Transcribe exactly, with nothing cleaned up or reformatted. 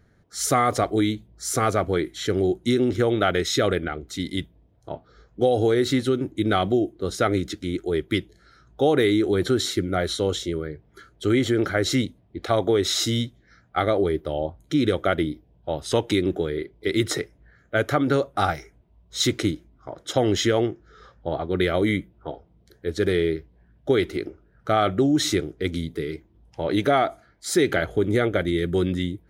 三十位三十岁上有影响力的少年人之一。哦，五岁的时阵，因老母就送伊一支画笔，鼓励伊画出心内所想的。自迄阵开始，伊透过诗啊甲画图记录家己哦所经过的一切，来探讨爱、失去、吼创伤、吼啊个疗愈吼的即个过程，甲女性的议题。吼，伊甲世界分享家己的文字，